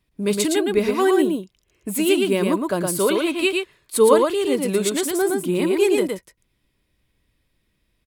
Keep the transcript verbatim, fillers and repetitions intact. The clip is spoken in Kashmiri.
مےٚ چھنہٕ بہوانٕے ز یہ گیمنگ کنسول ہیکہ ژور کے ریزولوشنس منٛز گیم گنٛدتھ۔